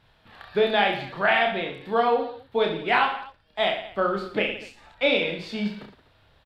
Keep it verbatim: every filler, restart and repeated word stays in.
The nice grab and throw for the out at first base. And she's